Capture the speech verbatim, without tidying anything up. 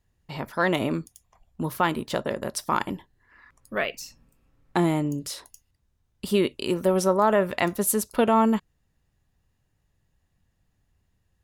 I have her name. We'll find each other. That's fine. Right. And he, there was a lot of emphasis put on